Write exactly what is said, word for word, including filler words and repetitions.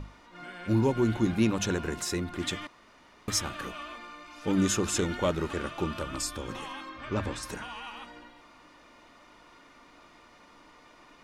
Un luogo in cui il vino celebra il semplice e sacro. Ogni sorso è un quadro che racconta una storia, la vostra.